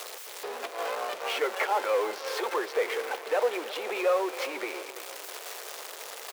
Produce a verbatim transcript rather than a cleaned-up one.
Chicago's Superstation, W G B O T V.